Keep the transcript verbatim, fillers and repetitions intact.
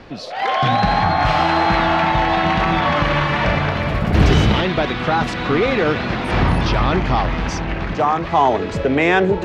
Designed by the craft's creator, John Collins. John Collins, the man who